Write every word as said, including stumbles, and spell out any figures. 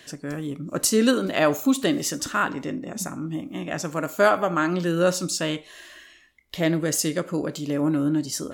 sig gøre hjemme. Og tilliden er jo fuldstændig central i den der sammenhæng. Ikke? Altså hvor der før var mange ledere, som sagde, kan jeg nu være sikker på, at de laver noget, når de sidder